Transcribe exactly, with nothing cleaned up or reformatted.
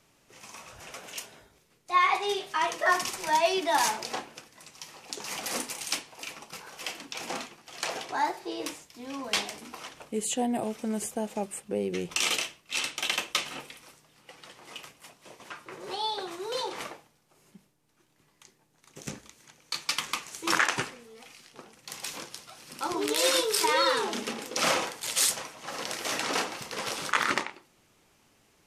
Daddy, I got Play-Doh. What he's doing? He's trying to open the stuff up for baby. Me, me. Oh, me, me.